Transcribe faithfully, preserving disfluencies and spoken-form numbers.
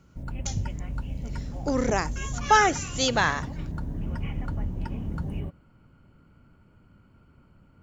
Ура! Спасибо!